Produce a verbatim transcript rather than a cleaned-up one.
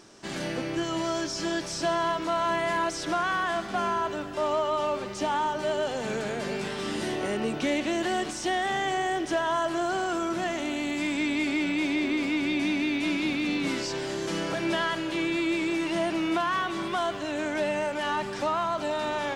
But there was a time I asked my father for a dollar, and he gave it a ten dollar raise. When I needed my mother and I called her,